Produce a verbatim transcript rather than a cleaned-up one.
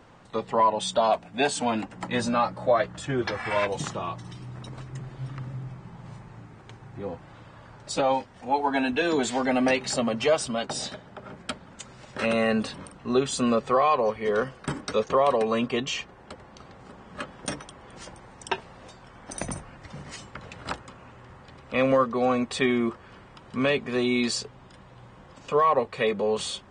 the throttle stop. This one is not quite to the throttle stop. So what we're going to do is we're going to make some adjustments and loosen the throttle here, the throttle linkage. And we're going to make these throttle cables